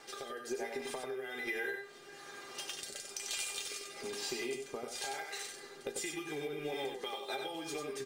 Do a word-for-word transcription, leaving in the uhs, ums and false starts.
cards that I can find around here. Let's see, let's hack. Let's see if we can win one more belt. I've always wanted to